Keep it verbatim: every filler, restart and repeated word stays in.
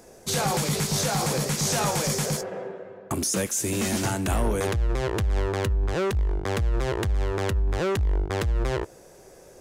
Show it, show it, show it. I'm sexy and I know it.